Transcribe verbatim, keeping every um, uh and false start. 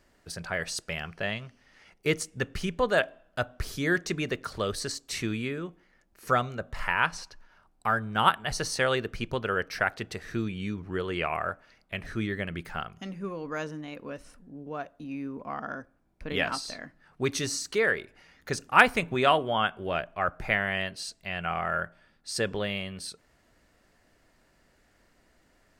this entire spam thing, it's the people that appear to be the closest to you from the past are not necessarily the people that are attracted to who you really are and who you're going to become. And who will resonate with what you are putting yes. out there. Which is scary. Because I think we all want what our parents and our siblings